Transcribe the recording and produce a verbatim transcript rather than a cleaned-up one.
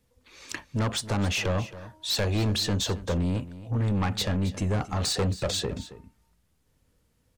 No obstant això, seguim sense obtenir una imatge nítida al cent per cent.